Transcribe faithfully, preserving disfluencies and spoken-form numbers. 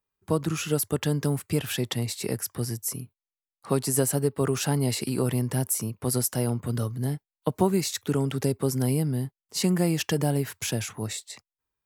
podróż rozpoczętą w pierwszej części ekspozycji. Choć zasady poruszania się i orientacji pozostają podobne, opowieść, którą tutaj poznajemy, sięga jeszcze dalej w przeszłość.